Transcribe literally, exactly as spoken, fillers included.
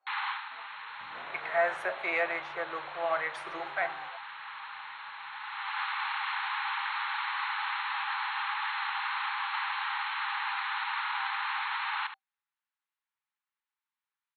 It has the AirAsia logo on its roof and